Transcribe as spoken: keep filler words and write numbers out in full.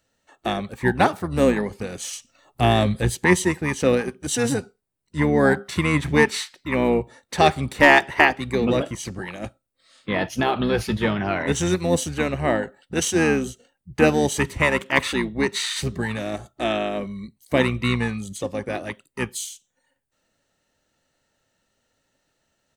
Um, if you're not familiar with this, um, it's basically, so it, this isn't your teenage witch, you know, talking cat, happy-go-lucky Sabrina. Yeah, it's not Melissa Joan Hart. This isn't Melissa Joan Hart. This is devil, satanic, actually witch Sabrina, um, fighting demons and stuff like that. Like, it's...